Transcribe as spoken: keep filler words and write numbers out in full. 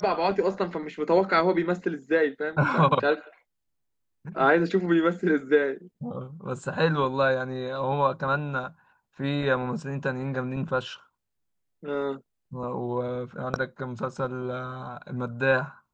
بعبعاطي اصلا، فمش متوقع هو بيمثل ازاي، فاهم؟ فمش عارف، عايز اشوفه بيمثل ازاي. آه، بس حلو والله، يعني هو كمان في ممثلين تانيين جامدين فشخ. اه. وعندك مسلسل آه، المداح.